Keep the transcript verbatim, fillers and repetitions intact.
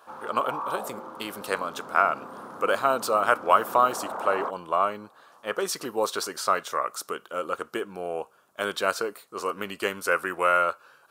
I don't think it even came out in Japan, but it had uh, had Wi-Fi, so you could play online. It basically was just Excite Trucks, but uh, like a bit more energetic. There's like mini games everywhere.